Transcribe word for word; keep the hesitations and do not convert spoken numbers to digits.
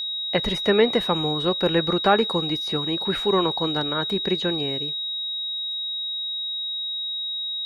È tristemente famoso per le brutali condizioni cui furono condannati i prigionieri.